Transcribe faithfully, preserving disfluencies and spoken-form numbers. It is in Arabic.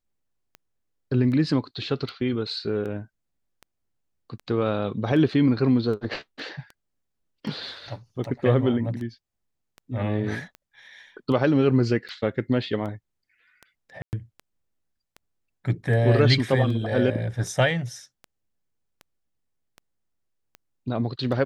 الانجليزي ما كنتش شاطر فيه، بس آه، كنت ب- بحل فيه من غير مذاكره. طب طب فكنت بحب حلو عامة. الانجليزي اه. يعني. كنت بحل من غير مذاكر، فكانت ماشيه معايا. كنت آه، ليك والرسم في طبعا ال بحل. آه، في الساينس. لا، ما كنتش بحب